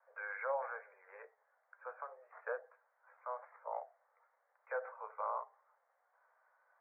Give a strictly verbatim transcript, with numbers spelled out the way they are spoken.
de Georges Villiers, soixante-dix-sept cinq cent quatre-vingts